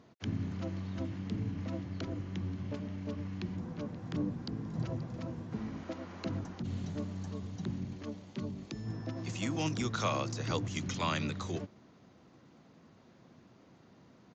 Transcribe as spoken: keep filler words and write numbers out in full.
If you want your car to help you climb the course,